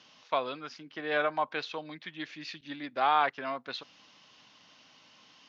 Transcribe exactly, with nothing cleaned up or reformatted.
falando assim que ele era uma pessoa muito difícil de lidar, que ele era uma pessoa